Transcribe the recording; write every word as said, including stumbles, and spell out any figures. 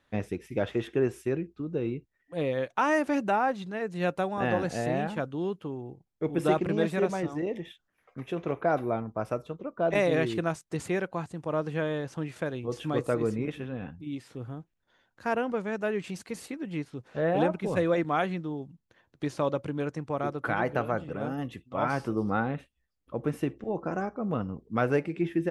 Pensei que acho que eles cresceram e tudo aí. É, ah, é verdade, né? Já tá um É, adolescente, é. adulto, Eu o pensei da que nem ia primeira ser mais geração. eles. Não tinham trocado lá no passado, tinham trocado É, acho que de na terceira, quarta temporada já é- são diferentes, outros mas esse protagonistas, mesmo. né? Isso, aham. Caramba, é verdade, eu tinha esquecido disso. Eu É, lembro que pô. saiu a imagem do, do pessoal da primeira O temporada, tudo Kai tava grande já. grande, pá, e Nossa. tudo mais. Aí eu pensei, pô, caraca, mano. Mas aí o que que eles fizeram?